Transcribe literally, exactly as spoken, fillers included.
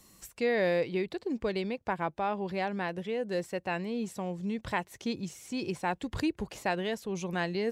Parce qu'il euh, y a eu toute une polémique par rapport au Real Madrid. Cette année, ils sont venus pratiquer ici et ça a tout pris pour qu'ils s'adressent aux journalistes